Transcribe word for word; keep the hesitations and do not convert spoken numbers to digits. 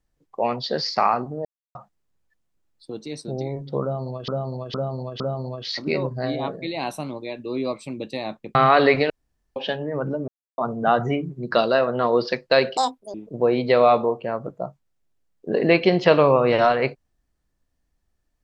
कौन से साल में? सोचिए सोचिए। हम्म, थोड़ा मशड़ा मशड़ा मशड़ा अभी मुश्किल वो है। ये आपके लिए आसान हो गया, दो ही ऑप्शन बचे हैं आपके पास। हाँ लेकिन ऑप्शन भी मतलब मैंने अंदाज ही निकाला है, वरना हो सकता है कि वही जवाब हो, क्या पता। ले, लेकिन चलो यार, एक